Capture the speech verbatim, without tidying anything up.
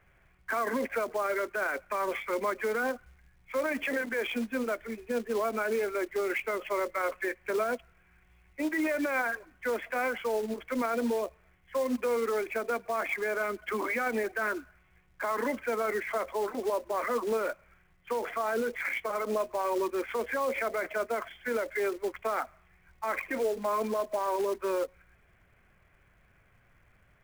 korrupsiya barədə danışdığıma görə, sonra iki min beşinci ildə Prezident İlham Əliyevlə görüşdən sonra bərpa etdilər. İndi yenə göstəriş olmuşdu mənim o son dövr ölkədə baş verən, tüğyan edən, korrupsiya və rüşvətxorluqla bağlı çox sayılı çıxışlarımla bağlıdır. Sosial şəbəkədə, xüsusilə Facebookda aktiv olmağımla bağlıdır.